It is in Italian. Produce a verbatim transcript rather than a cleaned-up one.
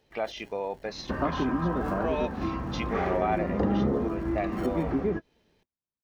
classico P S Pro ci puoi trovare questo intendo